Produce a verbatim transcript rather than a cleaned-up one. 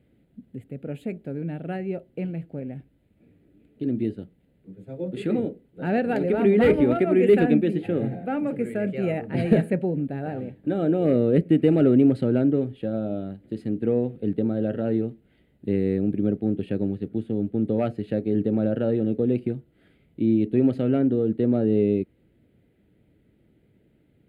de este proyecto de una radio en la escuela. ¿Quién empieza? ¿Yo? A ver, dale, qué vamos, privilegio, vamos, vamos, qué privilegio que, que empiece yo. Vamos que Santi ahí hace punta, dale. No, no, este tema lo venimos hablando, ya se centró el tema de la radio, eh, un primer punto, ya como se puso un punto base, ya que el tema de la radio en el colegio, y estuvimos hablando del tema de